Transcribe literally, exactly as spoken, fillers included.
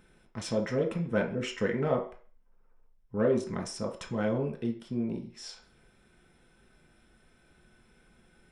I saw Drake and Ventnor straighten up, raised myself to my own aching knees.